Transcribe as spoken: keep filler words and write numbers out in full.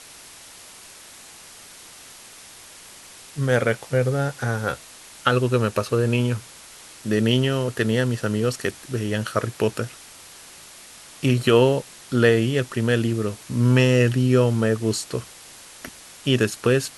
Me recuerda a algo que me pasó de niño. De niño tenía mis amigos que veían Harry Potter y yo leí el primer libro, medio me gustó y después